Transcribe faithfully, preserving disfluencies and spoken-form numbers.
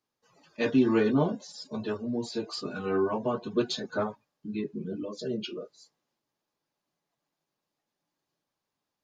Abby Reynolds und der homosexuelle Robert Whittaker leben in Los Angeles.